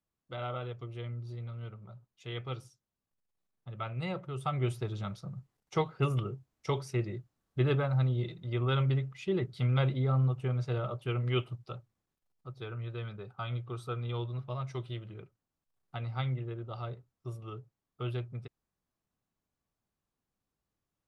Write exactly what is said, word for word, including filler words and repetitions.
Beraber yapabileceğimize inanıyorum ben. Şey yaparız. Hani ben ne yapıyorsam göstereceğim sana. Çok hızlı, çok seri. Bir de ben hani y- yılların birikmişiyle kimler iyi anlatıyor mesela atıyorum YouTube'da. Atıyorum Udemy'de. Hangi kursların iyi olduğunu falan çok iyi biliyorum. Hani hangileri daha hızlı, özet nitelikli.